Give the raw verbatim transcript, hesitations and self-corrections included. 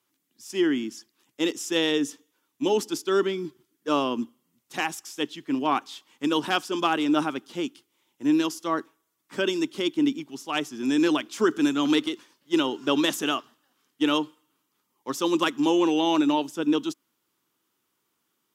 series, and it says most disturbing um, tasks that you can watch. And they'll have somebody, and they'll have a cake, and then they'll start cutting the cake into equal slices, and then they're like tripping, and they'll make it, you know, they'll mess it up, you know. Or someone's like mowing a lawn, and all of a sudden they'll just